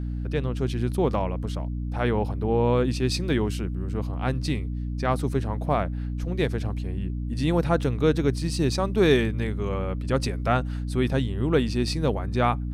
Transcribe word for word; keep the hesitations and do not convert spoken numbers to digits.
电动车其实做到了不少，它有很多一些新的优势，比如说很安静，加速非常快，充电非常便宜，以及因为它整个这个机械相对那个比较简单，所以它引入了一些新的玩家，